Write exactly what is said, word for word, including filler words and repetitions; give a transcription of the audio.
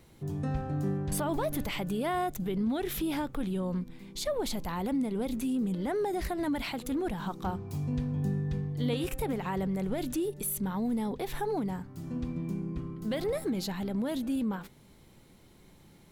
صعوبات وتحديات بنمر فيها كل يوم شوشت عالمنا الوردي من لما دخلنا مرحلة المراهقة. ليكتمل عالمنا الوردي اسمعونا وافهمونا. برنامج عالم وردي مع